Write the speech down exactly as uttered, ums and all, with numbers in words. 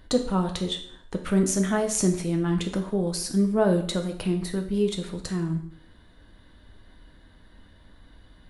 departed, the prince and Hyacinthia mounted the horse and rode till they came to a beautiful town.